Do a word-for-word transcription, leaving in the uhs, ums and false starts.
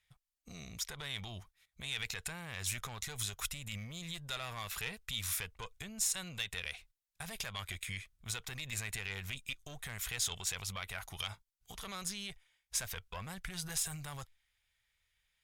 Hum, c'était bien beau, mais avec le temps, à ce vieux compte-là vous a coûté des milliers de dollars en frais, puis vous ne faites pas une scène d'intérêt. Avec la Banque Q, vous obtenez des intérêts élevés et aucun frais sur vos services bancaires courants. Autrement dit, ça fait pas mal plus de scènes dans votre...